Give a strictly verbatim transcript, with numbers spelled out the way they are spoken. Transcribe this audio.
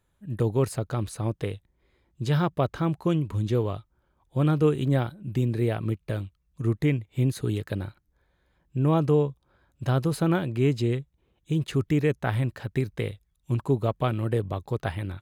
ᱰᱚᱜᱚᱨ ᱥᱟᱠᱟᱢ ᱥᱟᱶᱛᱮ ᱡᱟᱦᱟᱸ ᱯᱟᱛᱷᱟᱢ ᱠᱚᱧ ᱵᱷᱩᱸᱡᱟᱹᱣᱟ ᱚᱱᱟ ᱫᱚ ᱤᱧᱟᱹᱜ ᱫᱤᱱ ᱨᱮᱭᱟᱜ ᱢᱤᱫᱴᱟᱝ ᱨᱩᱴᱤᱱ ᱦᱤᱸᱥ ᱦᱩᱭ ᱟᱠᱟᱱᱟ ᱾ ᱱᱚᱶᱟ ᱫᱚ ᱫᱷᱟᱫᱚᱥᱟᱱᱟᱜ ᱜᱮ ᱡᱮ ᱤᱧ ᱪᱷᱩᱴᱤ ᱨᱮ ᱛᱟᱦᱮᱱ ᱠᱷᱟᱹᱛᱤᱨᱛᱮ ᱩᱱᱠᱩ ᱜᱟᱯᱟ ᱱᱚᱸᱰᱮ ᱵᱟᱠᱚ ᱛᱟᱦᱮᱱᱟ ᱾